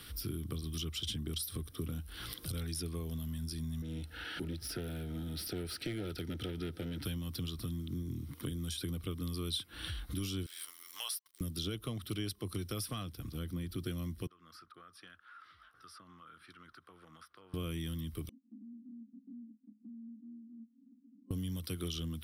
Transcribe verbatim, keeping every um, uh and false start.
Bardzo duże przedsiębiorstwo, które realizowało nam między innymi ulicę Stojowskiego, ale tak naprawdę pamiętajmy o tym, że to powinno się tak naprawdę nazywać duży most nad rzeką, który jest pokryty asfaltem, tak? No i tutaj mamy podobną sytuację. To są firmy typowo mostowe i oni po Pomimo tego, że my